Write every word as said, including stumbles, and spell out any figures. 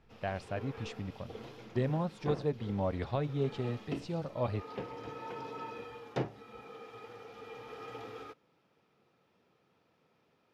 درصدی پیش بینی کنید. دمانس جزو بیماری‌هاییه که بسیار آهسته